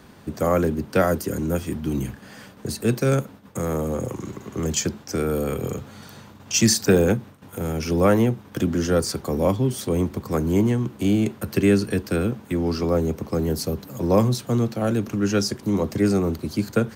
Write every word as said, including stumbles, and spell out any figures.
تعالى بالطاعة عنا في الدنيا. То есть это, значит, чистое желание приближаться к Аллаху своим поклонением, и отрез это его желание поклоняться от Аллаху субхану ва тааля, приближаться к нему, отрезано от каких-то